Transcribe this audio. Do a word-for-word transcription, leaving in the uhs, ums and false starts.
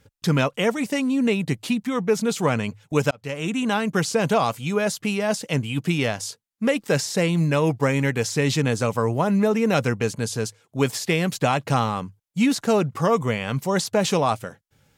to mail everything you need to keep your business running with up to eighty-nine percent off U S P S and U P S. Make the same no-brainer decision as over one million other businesses with Stamps dot com. Use code PROGRAM for a special offer.